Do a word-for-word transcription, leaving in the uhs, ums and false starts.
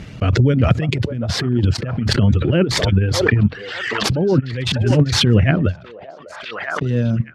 out the window. I think it's been a series of stepping stones that led us to this, and small organizations don't necessarily have that. Yeah.